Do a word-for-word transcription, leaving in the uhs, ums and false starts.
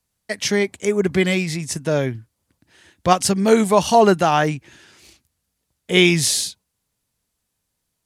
electric, it would have been easy to do. But to move a holiday is